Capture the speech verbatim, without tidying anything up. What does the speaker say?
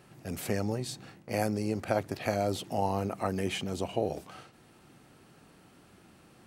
and families, and the impact it has on our nation as a whole.